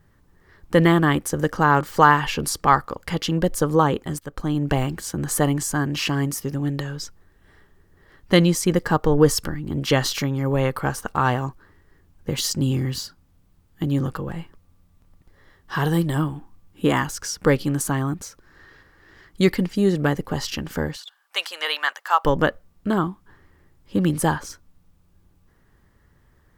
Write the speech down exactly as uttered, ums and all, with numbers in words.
The nanites of the cloud flash and sparkle, catching bits of light as the plane banks and the setting sun shines through the windows. Then you see the couple whispering and gesturing your way across the aisle, their sneers, and you look away. "How do they know?" he asks, breaking the silence. You're confused by the question first, thinking that he meant the couple, but no, he means us.